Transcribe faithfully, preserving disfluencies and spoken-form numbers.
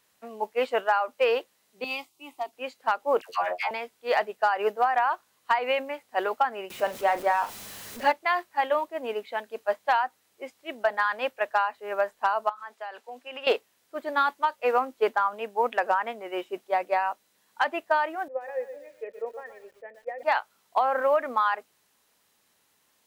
Mukesh Rawte, DSP Satish Thakur और NH के अधिकारियों द्वारा हाईवे में स्थलों का निरीक्षण किया गया। घटना स्थलों के निरीक्षण के पश्चात स्ट्रिप बनाने, प्रकाश व्यवस्था, वाहन चालकों के लिए सूचनात्मक एवं चेतावनी बोर्ड लगाने निर्देशित किया गया। अधिकारियों द्वारा विभिन्न क्षेत्रों का निरीक्षण किया गया और रोड मार्ग